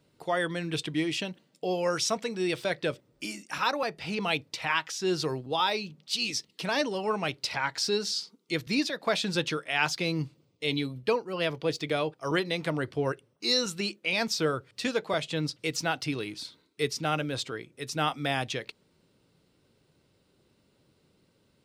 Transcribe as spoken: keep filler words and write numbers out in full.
require minimum distribution, or something to the effect of, how do I pay my taxes, or why, geez, can I lower my taxes? If these are questions that you're asking and you don't really have a place to go, a written income report is the answer to the questions. It's not tea leaves. It's not a mystery. It's not magic.